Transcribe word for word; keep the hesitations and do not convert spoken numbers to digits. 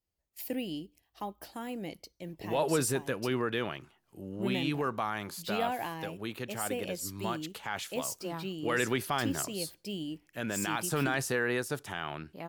Three, how climate impacts What was society. It that we were doing? We Remember, were buying stuff G R I, that we could try S A S B, to get as much cash flow. S D Gs, Where did we find T C F D, those? In the not-so-nice areas of town. Yep.